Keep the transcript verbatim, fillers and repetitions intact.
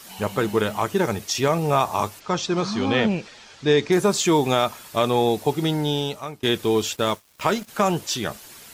やっぱりこれ明らかに治安が悪化してますよね。はい、で警察庁があの国民にアンケートをした体感治安、